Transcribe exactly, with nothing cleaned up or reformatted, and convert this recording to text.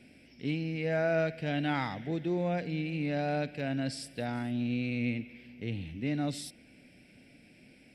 إياك نعبد وإياك نستعين. اهدنا الصراط